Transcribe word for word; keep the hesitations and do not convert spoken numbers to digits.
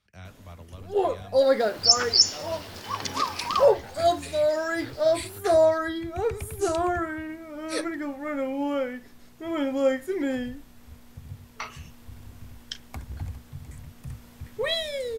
at about eleven p m Oh my god, sorry. Oh, oh, I'm sorry. I'm sorry. I'm sorry. I'm gonna go run away. Nobody likes me. Whee!